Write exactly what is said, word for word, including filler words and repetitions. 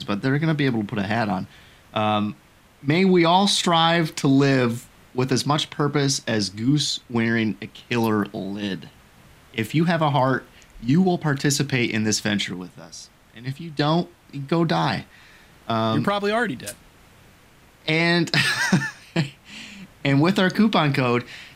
but they're going to be able to put a hat on. Um, may we all strive to live with as much purpose as Goose wearing a killer lid. If you have a heart, you will participate in this venture with us. And if you don't, go die. Um, You're probably already dead. And and with our coupon code,